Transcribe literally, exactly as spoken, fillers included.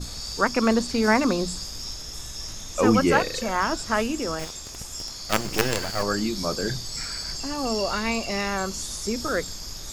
recommend us to your enemies. So oh, what's yeah. up, Chaz? How you doing? I'm good. How are you, Mother? Oh, I am super excited.